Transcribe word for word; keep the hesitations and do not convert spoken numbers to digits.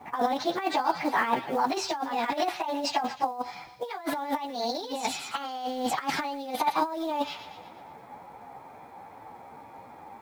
I want to keep my job because I love this job and I'm going to stay in this job for, you know, as long as I need. Yes. And I kind of knew that, oh, you know,